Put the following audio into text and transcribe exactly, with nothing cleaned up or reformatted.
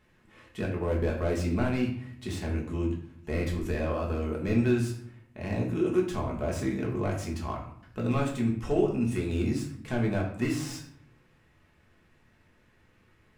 Don't have to worry about raising money, just having a good banter with our other members and a good, a good time, basically, a relaxing time. But the most important thing is, coming up this